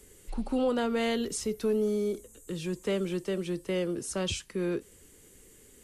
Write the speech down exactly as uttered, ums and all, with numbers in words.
Coucou mon Amel, c'est Tony. Je t'aime, je t'aime, je t'aime. Sache que